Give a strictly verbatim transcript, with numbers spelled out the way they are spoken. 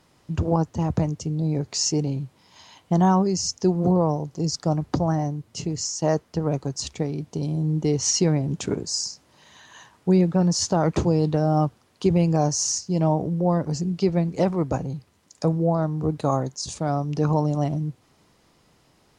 what happened in New York City, and how is the world is going to plan to set the record straight in the Syrian truce. We are going to start with uh, giving us, you know, war, giving everybody a warm regards from the Holy Land.